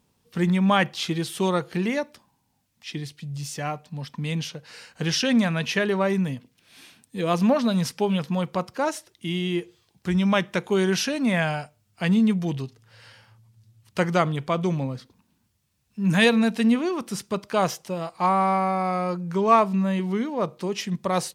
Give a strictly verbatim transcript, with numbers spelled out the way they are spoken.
принимать через сорок лет, через пятьдесят, может меньше, решение о начале войны. И, возможно, они вспомнят мой подкаст, и принимать такое решение они не будут. Тогда мне подумалось. Наверное, это не вывод из подкаста, а главный вывод очень простой.